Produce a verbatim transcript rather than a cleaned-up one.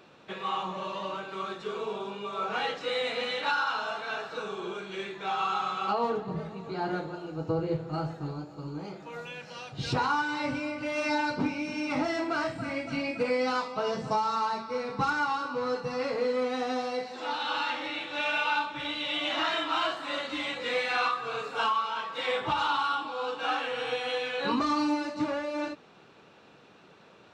और बहुत ही प्यारा बंद बतौर खास समाज को मैं शाहिद अभी है मस्जिद अक़सा के बामुदे शाहिद अभी है मस्जिद अक़सा के बामुदे मौजूद